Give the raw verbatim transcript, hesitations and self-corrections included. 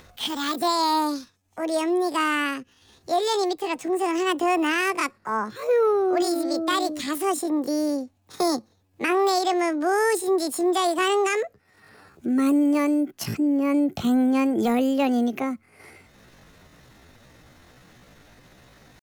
그러지. 우리 엄니가 일 년이 밑으로 동생을 하나 더 낳아갖고 아유. 우리 집이 딸이 다섯인데 막내 이름은 무엇인지 짐작이 가는감? 만년, 천년, 백년, 열년이니까